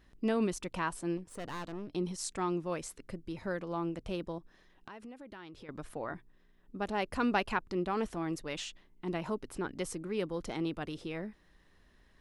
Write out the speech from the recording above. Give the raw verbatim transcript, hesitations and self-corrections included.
"No, Mister Casson," said Adam, in his strong voice that could be heard along the table. "I've never dined here before. But I come by Captain Donnithorne's wish, and I hope it's not disagreeable to anybody here."